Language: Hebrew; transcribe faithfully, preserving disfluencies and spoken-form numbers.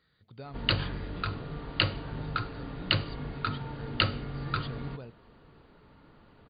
מוקדם שהיו